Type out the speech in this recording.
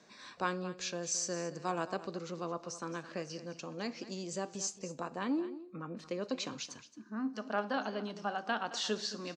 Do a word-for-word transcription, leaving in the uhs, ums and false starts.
Pani przez dwa lata podróżowała po Stanach Zjednoczonych i zapis tych badań mamy w tej oto książce. Mhm, to prawda, ale nie dwa lata, a trzy w sumie,